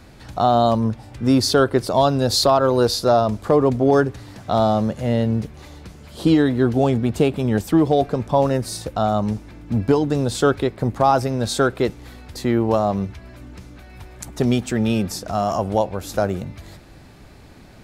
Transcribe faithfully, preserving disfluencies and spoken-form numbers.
um, these circuits on this solderless um, proto board, um, and here you're going to be taking your through-hole components, um, building the circuit, composing the circuit to, um, to meet your needs uh, of what we're studying.